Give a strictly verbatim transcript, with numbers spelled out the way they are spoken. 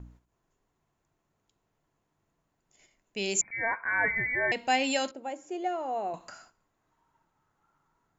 Песня «Ай, поет Василек».